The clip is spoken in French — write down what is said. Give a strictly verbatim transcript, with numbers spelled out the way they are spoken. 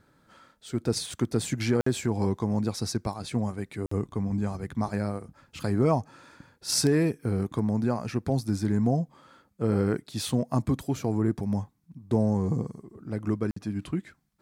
ce que t'as, ce que t'as suggéré sur euh, comment dire sa séparation avec euh, comment dire avec Maria Shriver, c'est euh, comment dire, je pense des éléments euh, qui sont un peu trop survolés pour moi dans euh, la globalité du truc.